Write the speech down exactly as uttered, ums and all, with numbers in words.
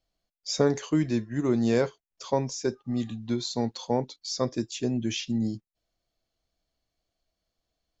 cinq rue des Bulonnières, trente-sept mille deux cent trente Saint-Étienne-de-Chigny